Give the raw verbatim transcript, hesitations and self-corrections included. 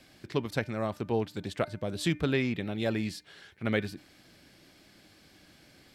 The club have taken their eye off the ball, they're distracted by the Super League, and Agnelli's trying to make us